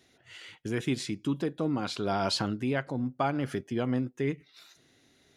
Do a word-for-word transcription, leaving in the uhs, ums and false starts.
Es decir, si tú te tomas la sandía con pan, efectivamente